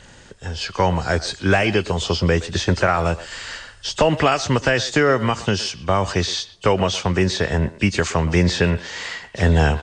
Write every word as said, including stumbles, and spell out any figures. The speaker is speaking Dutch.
Ze komen uit Leiden, dat was een beetje de centrale standplaats. Matthijs Steur, Magnus Bougis, Thomas van Winsen en Pieter van Winsen. En uh,